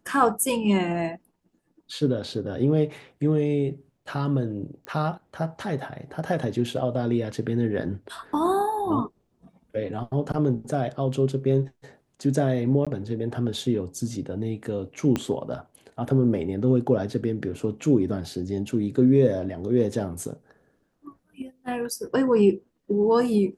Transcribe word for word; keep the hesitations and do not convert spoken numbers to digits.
靠近耶。是的，是的，因为因为他们他他太太他太太就是澳大利亚这边的人，然后哦，对，然后他们在澳洲这边就在墨尔本这边，他们是有自己的那个住所的，然后他们每年都会过来这边，比如说住一段时间，住一个月、两个月这样子。原来如此，哎，我以我以